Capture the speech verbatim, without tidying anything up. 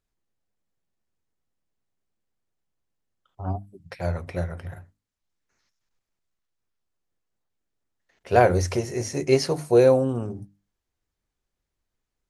Ah, claro, claro, claro. Claro, es que es- es- eso fue un,